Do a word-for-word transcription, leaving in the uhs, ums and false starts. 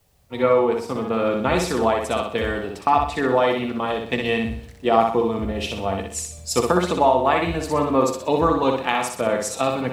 I'm going to go with some of the nicer lights out there, the top tier lighting, in my opinion, the aqua illumination lights. So first of all, lighting is one of the most overlooked aspects of an